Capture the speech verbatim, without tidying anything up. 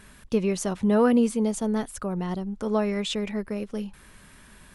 "Give yourself no uneasiness on that score, madam," the lawyer assured her gravely.